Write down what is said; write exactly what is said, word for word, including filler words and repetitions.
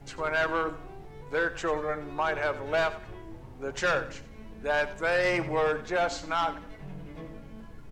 whenever their children might have left the church, that they were just not